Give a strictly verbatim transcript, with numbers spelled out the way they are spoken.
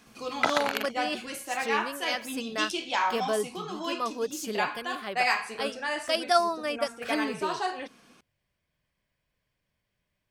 conosce l'identità di ꯅꯣꯡꯃꯗꯤ questa streaming ragazza e quindi vi ꯑꯦꯞꯁꯤꯡꯅ chiediamo, cable secondo ꯇꯤꯚꯤꯒꯤ voi ꯃꯍꯨꯠ chi si ꯁꯤꯜꯂꯛꯀꯅꯤ tratta? ꯍꯥꯏꯕ Ragazzi, ꯑꯩ continuate a seguirci su tutti i ꯀꯩꯗꯧꯉꯩꯗ nostri canali ꯈꯜꯂꯨꯗꯦ꯫ social.